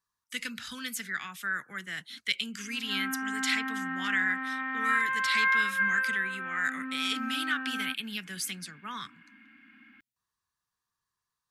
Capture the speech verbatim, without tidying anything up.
the components of your offer or the, the ingredients or the type of water or the type of marketer you are, or it may not be that any of those things are wrong.